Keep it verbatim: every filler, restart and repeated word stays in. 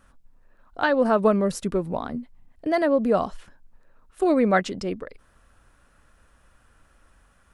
I will have one more stoup of wine, and then I will be off, for we march at daybreak."